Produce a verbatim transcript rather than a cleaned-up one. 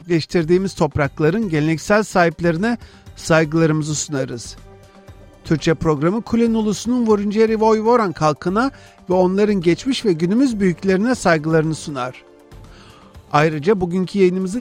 gerçekleştirdiğimiz toprakların geleneksel sahiplerine saygılarımızı sunarız. Türkçe programı Kulen ulusunun Vorunceri Voyvoran halkına ve onların geçmiş ve günümüz büyüklerine saygılarını sunar. Ayrıca bugünkü yayınımızı